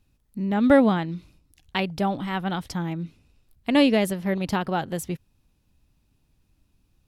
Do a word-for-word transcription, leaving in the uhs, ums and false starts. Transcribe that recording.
Number one, I don't have enough time. I know you guys have heard me talk about this before.